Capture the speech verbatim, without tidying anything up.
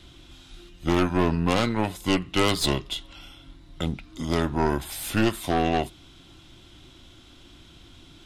They were men of the desert, and they were fearful of